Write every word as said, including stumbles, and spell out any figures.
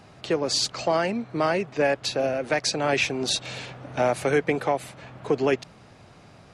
Ridiculous claim made that uh, vaccinations uh, for whooping cough could lead to